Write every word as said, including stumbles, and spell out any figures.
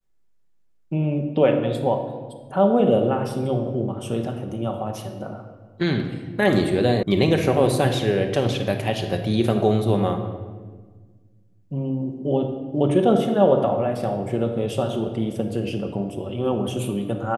嗯，对，没错，他为了拉新用户嘛，所以他肯定要花钱的。嗯，那你觉得你那个时候算是正式的开始的第一份工作吗？嗯，我我觉得现在我倒过来想，我觉得可以算是我第一份正式的工作，因为我是属于跟他